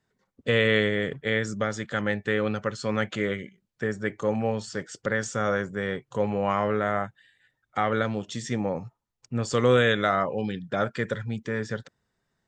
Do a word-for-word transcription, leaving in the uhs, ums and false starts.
Eh, es básicamente una persona que desde cómo se expresa, desde cómo habla, habla muchísimo, no solo de la humildad que transmite de cierta